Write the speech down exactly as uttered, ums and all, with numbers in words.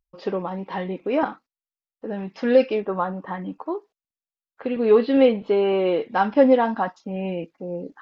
주로 많이 달리고요. 그다음에 둘레길도 많이 다니고, 그리고 요즘에 이제 남편이랑 같이 그